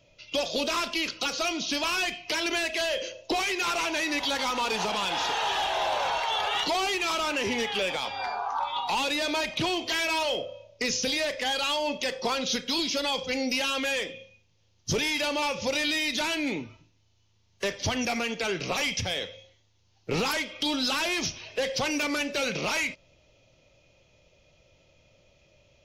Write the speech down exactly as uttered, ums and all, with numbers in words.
तो खुदा की कसम सिवाय कलमे के कोई नारा नहीं निकलेगा हमारी जबान से, कोई नारा नहीं निकलेगा। और यह मैं क्यों कह रहा हूं? इसलिए कह रहा हूं कि कॉन्स्टिट्यूशन ऑफ इंडिया में फ्रीडम ऑफ रिलीजन एक फंडामेंटल राइट है, राइट टू लाइफ एक फंडामेंटल राइट।